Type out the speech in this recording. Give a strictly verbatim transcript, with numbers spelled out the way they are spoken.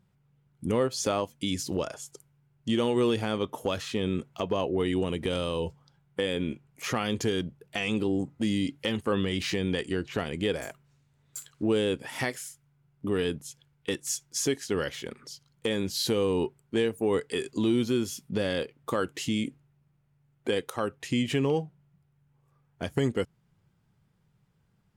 North, south, east, west. You don't really have a question about where you want to go and trying to angle the information that you're trying to get at. With hex grids, it's six directions. And so therefore it loses that Carte that Cartesianal. I think that